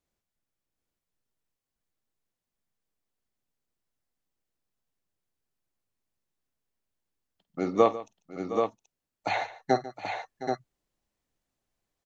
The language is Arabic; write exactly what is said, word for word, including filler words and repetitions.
بالظبط بالظبط.